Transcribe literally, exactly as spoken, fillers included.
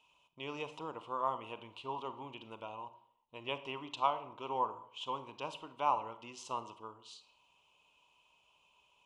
Nearly a third of her army had been killed or wounded in the battle, and yet they retired in good order, showing the desperate valor of these sons of hers.